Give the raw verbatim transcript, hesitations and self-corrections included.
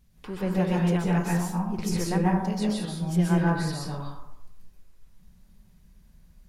pouvait arrêter un passant, il se lamentait sur son misérable sort.